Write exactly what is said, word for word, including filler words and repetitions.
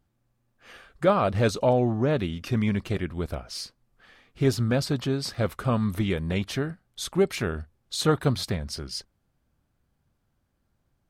God has already communicated with us. His messages have come via nature, Scripture, circumstances.